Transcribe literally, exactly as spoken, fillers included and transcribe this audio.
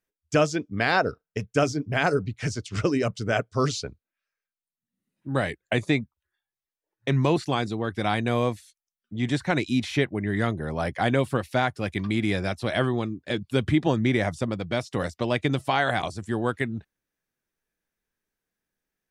doesn't matter. It doesn't matter because it's really up to that person. Right. I think in most lines of work that I know of, you just kind of eat shit when you're younger. Like, I know for a fact, like in media, that's what everyone, the people in media have some of the best stories. But like in the firehouse, if you're working